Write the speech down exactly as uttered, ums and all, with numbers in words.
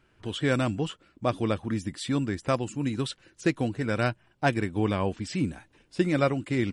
Sean ambos bajo la jurisdicción de Estados Unidos, se congelará, agregó la oficina. Señalaron que el